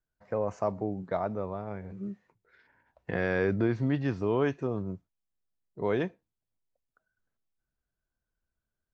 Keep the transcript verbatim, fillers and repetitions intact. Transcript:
aquela sabugada lá. É, dois mil e dezoito. Oi?